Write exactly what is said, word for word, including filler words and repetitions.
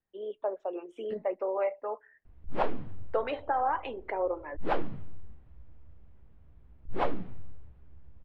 que salió en cinta y todo esto. Tommy estaba encabronado.